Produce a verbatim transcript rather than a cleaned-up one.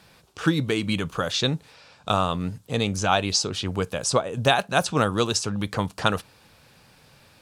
pre-baby depression um, and anxiety associated with that. So I, that that's when I really started to become kind of